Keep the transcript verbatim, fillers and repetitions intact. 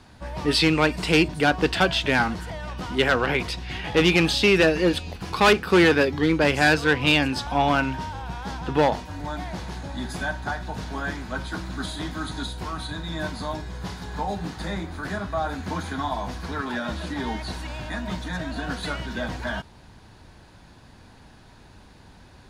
It seemed like Tate got the touchdown. Yeah, right. And you can see that it's quite clear that Green Bay has their hands on the ball. It's that type of play. Let your receivers disperse in the end zone. Golden Tate, forget about him pushing off, clearly on Shields. Andy Jennings intercepted that pass.